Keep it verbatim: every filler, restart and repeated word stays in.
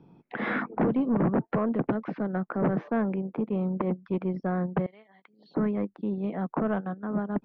Kuri uru rutonde Pacson akaba asanga indirimbo ebyiri za mbere arizo yagiye akorana n'abaraperi